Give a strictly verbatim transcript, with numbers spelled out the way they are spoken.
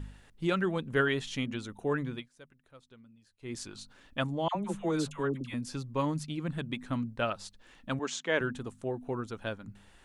He underwent various changes according to the accepted custom in these cases, and long before the story begins, his bones even had become dust and were scattered to the four quarters of heaven.